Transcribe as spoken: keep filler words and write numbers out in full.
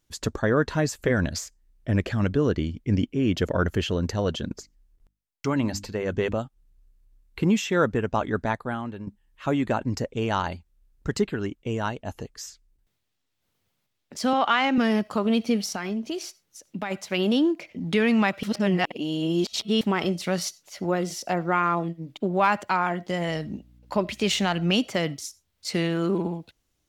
to prioritize fairness and accountability in the age of artificial intelligence. Joining us today, Abeba, can you share a bit about your background and how you got into A I, particularly A I ethics? So I am a cognitive scientist by training. During my PhD, my interest was around what are the computational methods to